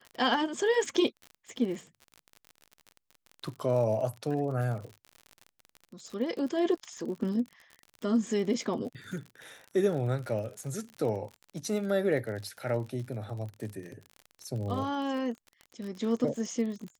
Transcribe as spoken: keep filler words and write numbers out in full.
ああ、それは好き。好きです。とか、あと、なんやろ。それ歌えるってすごくない？男性でしかも。え、でもなんか、そのずっといちねんまえぐらいからちょっとカラオケ行くのハマってて、そのああ、じゃあ上達してるんです